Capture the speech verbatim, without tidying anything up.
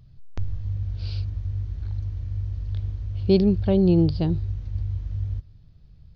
фильм про ниндзя